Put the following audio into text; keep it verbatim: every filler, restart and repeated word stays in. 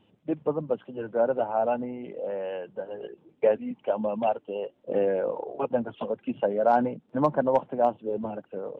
dhib badan baa iska jira gaarida haalaani gaadiidka ama maaragtay wadanka socodkiisa yaraani nimankana waqtigaas bay maaragtay